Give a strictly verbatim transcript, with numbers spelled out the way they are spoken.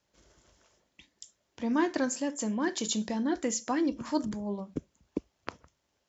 прямая трансляция матча чемпионата испании по футболу